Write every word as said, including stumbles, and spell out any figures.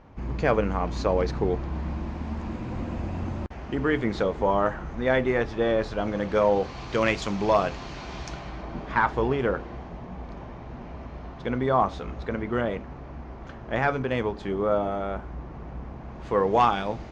Calvin and Hobbes is always cool. Debriefing so far. The idea today is that I'm going to go donate some blood. Half a liter. It's going to be awesome. It's going to be great. I haven't been able to uh, for a while